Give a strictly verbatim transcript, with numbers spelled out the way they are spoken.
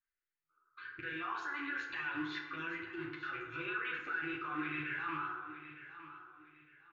The Los Angeles Times called it a very funny comedy drama.